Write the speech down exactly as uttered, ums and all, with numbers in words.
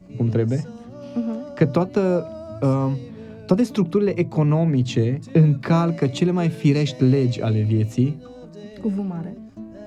cum trebuie, uh-huh. că toată, uh, toate structurile economice încalcă cele mai firești legi ale vieții. Cuvânt mare.